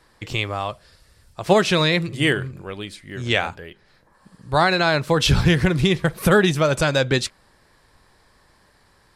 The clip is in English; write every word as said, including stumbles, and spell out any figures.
it came out. Unfortunately, year release year. Yeah. Date. Brian and I, unfortunately, are going to be in our thirties by the time that bitch.